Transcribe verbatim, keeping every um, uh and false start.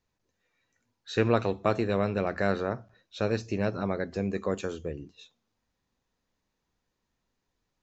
Sembla que el pati davant de la casa s'ha destinat a magatzem de cotxes vells.